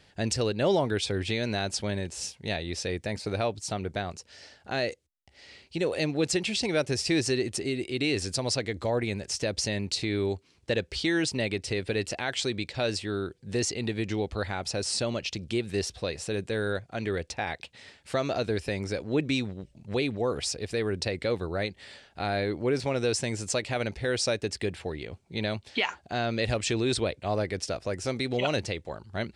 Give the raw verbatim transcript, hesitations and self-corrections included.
until it no longer serves you. And that's when it's, yeah, you say, thanks for the help. It's time to bounce. Uh, you know, and what's interesting about this too, is that it's, it, it is, it's almost like a guardian that steps into that appears negative, but it's actually because you're, this individual perhaps has so much to give this place that they're under attack from other things that would be w- way worse if they were to take over, right? Uh, what is one of those things? It's like having a parasite that's good for you, you know? Yeah. Um, it helps you lose weight, all that good stuff. Like some people yep. want a tapeworm, right?